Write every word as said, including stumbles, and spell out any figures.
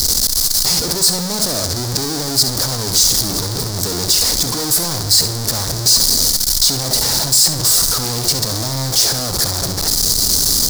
It was her mother who had always encouraged people in the village to grow flowers in gardens. She had herself created a large herb garden.